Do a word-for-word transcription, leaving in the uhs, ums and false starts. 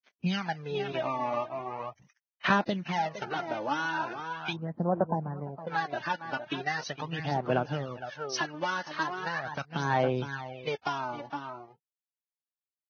เนี่ยมันมีเอ่อเอ่อถ้าเป็นแผนสำหรับแบบว่าปีนี้ฉันว่าจะไปมาเลยใช่ไหมแต่ถ้าสำหรับปีหน้าฉันก็มีแผนไว้แล้วเธอฉันว่าฉันน่าจะไปเนปาล